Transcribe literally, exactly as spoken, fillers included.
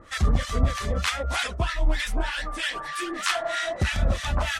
The following is not a diss.